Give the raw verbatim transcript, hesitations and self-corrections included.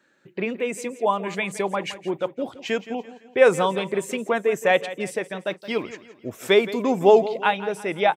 trinta e cinco anos, venceu uma disputa por título pesando entre cinquenta e sete e setenta quilos. O feito do Volk ainda seria